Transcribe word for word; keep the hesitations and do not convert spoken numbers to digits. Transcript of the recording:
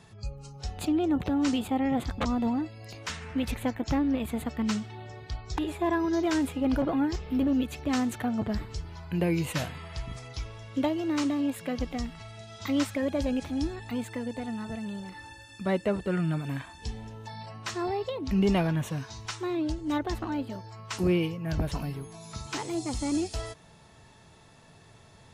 Cingli noktong bisa rasak banget dong. Micik sakatan me sasakan ni. Di sarang uno jangan sekian ko ba? Hindi mo micik jangan sekang ko ba? Ndagi sa. Ndagi na ndagi skagata. Angis kagata jangi tanga, angis kagata ranga barangina. Baita betulung nama na. Awai kan? Hindi na kana sa. Mai, narpas mo ayo. We, narpas mo ayo. Ano yung kasani?